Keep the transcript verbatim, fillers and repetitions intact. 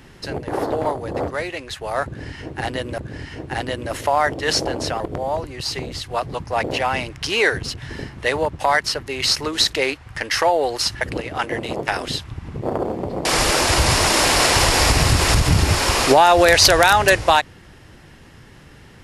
in the floor where the gratings were, and in the and in the far distance on the wall you see what look like giant gears. They were parts of the sluice gate controls directly underneath the house. While we're surrounded by